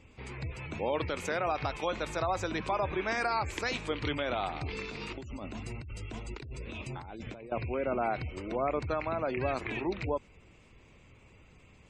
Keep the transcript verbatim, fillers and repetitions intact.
Por tercera, la atacó el tercera base, el disparo a primera, safe en primera. Guzmán. Alta y afuera la cuarta mala y va rumbo a...